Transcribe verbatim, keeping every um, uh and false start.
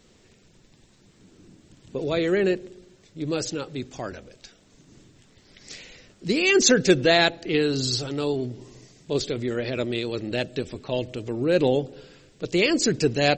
But while you're in it, you must not be part of it. The answer to that is, I know most of you are ahead of me, it wasn't that difficult of a riddle, but the answer to that